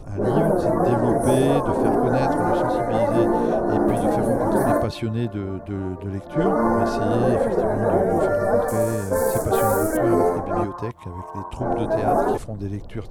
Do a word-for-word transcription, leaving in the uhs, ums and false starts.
Un livre, c'est de développer, de faire connaître, de sensibiliser et puis de faire rencontrer des passionnés de, de, de lecture pour essayer effectivement de, de faire rencontrer ces passionnés de lecture avec des bibliothèques, avec des troupes de théâtre qui font des lectures